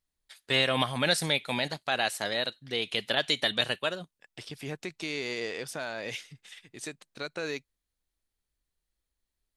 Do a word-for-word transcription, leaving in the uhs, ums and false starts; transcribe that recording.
Pero más o menos si me comentas para saber de qué trata y tal vez recuerdo. Es que fíjate que, o sea, se trata de